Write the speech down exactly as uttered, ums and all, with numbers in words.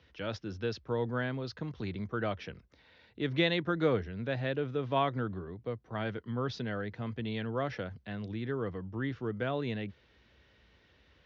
just as this program was completing production. Yevgeny Prigozhin, the head of the Wagner Group, a private mercenary company in Russia and leader of a brief rebellion